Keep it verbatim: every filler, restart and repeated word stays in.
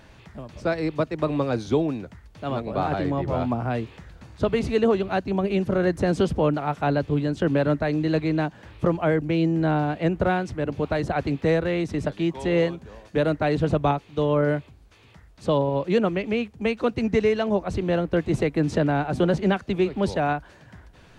Sa iba't ibang mga zone Tama ng po, bahay, ating mga diba? pamamahay. So basically ho, yung ating mga infrared sensors po, nakakalat ho yan, sir. Meron tayong nilagay na from our main uh, entrance, meron po tayo sa ating terrace, sa kitchen, meron tayo sir, sa backdoor. So, you know, may, may, may konting delay lang ho kasi merong thirty seconds siya na as soon as inactivate mo siya,